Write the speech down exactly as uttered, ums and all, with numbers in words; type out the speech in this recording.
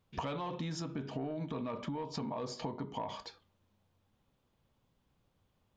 Brenner diese Bedrohung der Natur zum Ausdruck gebracht.